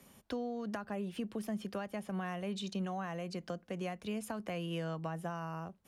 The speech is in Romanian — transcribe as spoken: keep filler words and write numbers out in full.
Tu, dacă ai fi pus în situația să mai alegi din nou, ai alege tot pediatrie sau te-ai baza